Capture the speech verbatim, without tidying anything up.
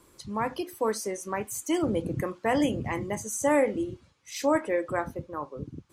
Market forces might still make a compelling and necessarily shorter graphic novel.